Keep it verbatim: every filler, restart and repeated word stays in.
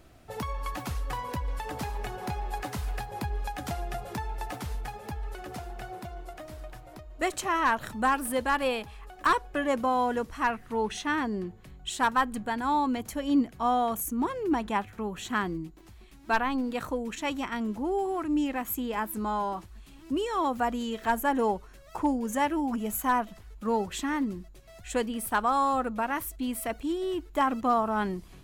بچرخ بر زبر ابر بال و پر روشن، شود به نام تو این آسمان مگر روشن. برنگ خوشه انگور میرسی از ماه، میآوری غزل و کوزه روی سر روشن. شدی سوار بر اسبی سپید در باران،